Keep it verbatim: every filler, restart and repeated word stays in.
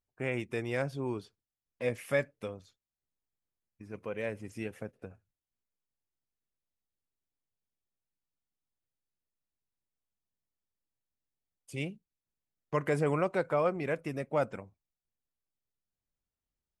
Ok, tenía sus efectos, si se podría decir, sí, efectos. ¿Sí? Porque según lo que acabo de mirar, tiene cuatro.